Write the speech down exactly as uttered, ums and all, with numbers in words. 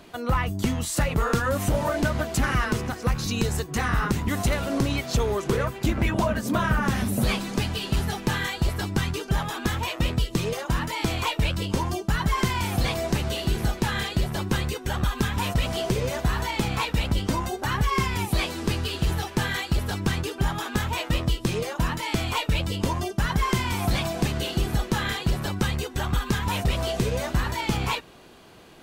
Unlike you, save her for another time. It's not like she is a dime. You're telling me it's yours, well, give me what is mine. Slick Ricky, you so fine, you so fine, you blow my mind. Hey Ricky, yeah. Bobby. Hey Ricky, ooh, Bobby. Slick Ricky, you so fine, you so fine, you blow my mind. Hey Ricky, yeah. Bobby. Hey Ricky, ooh, Bobby. Slick Ricky, you so fine, you so fine, you blow my mind. Hey Ricky, yeah. Bobby. Hey Ricky, ooh, Bobby. Slick Ricky, you so fine, you so fine, you blow my mind. Hey Ricky, yeah. Bobby. Hey.